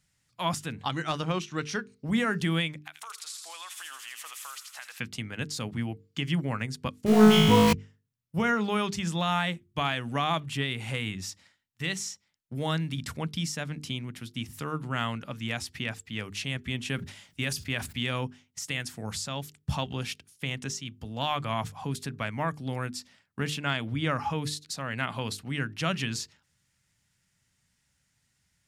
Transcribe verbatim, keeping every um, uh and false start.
Austin. I'm your other host, Richard. We are doing, at first, a spoiler-free review for the first ten to fifteen minutes, so we will give you warnings. But for me, Where Loyalties Lie by Rob J. Hayes. This won the twenty seventeen, which was the third round of the S P F B O Championship. The S P F B O stands for Self-Published Fantasy Blog Off, hosted by Mark Lawrence. Rich and I, we are hosts, sorry, not hosts, we are judges.